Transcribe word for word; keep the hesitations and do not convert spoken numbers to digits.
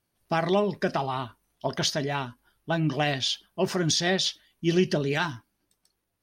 Parla el català, el castellà, l'anglès, el francès i l'italià.